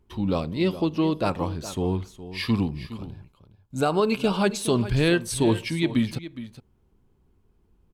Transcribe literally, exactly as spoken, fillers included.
طولانی خود رو در راه صلح شروع میکنه. زمانی که هاچسون پرت صلحجوی بریتانیا